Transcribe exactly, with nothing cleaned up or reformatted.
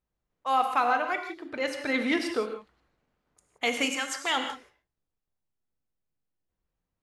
Ó, falaram aqui que o preço previsto é seiscentos e cinquenta.